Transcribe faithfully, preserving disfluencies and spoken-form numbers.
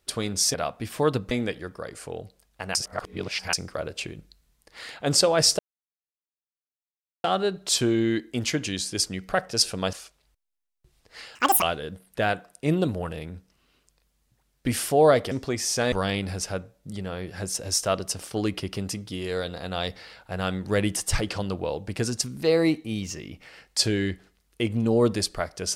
between setup before the being that you're grateful and expressing gratitude. And so I started to introduce this new practice for myself. I decided that in the morning, before I get simply saying, brain has had, you know, has, has started to fully kick into gear, and, and I and I'm ready to take on the world, because it's very easy to ignore this practice